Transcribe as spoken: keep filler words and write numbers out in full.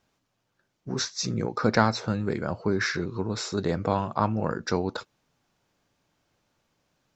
乌斯季纽克扎村委员会是俄罗斯联邦阿穆尔州塔特拉维亚区所属的一个委员会。